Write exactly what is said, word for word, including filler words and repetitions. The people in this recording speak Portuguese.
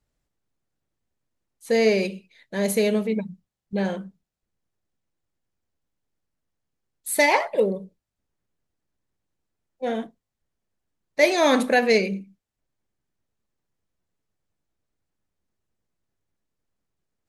Sei. Não, esse aí eu não vi, não. Não. Sério? Ah. Tem onde pra ver?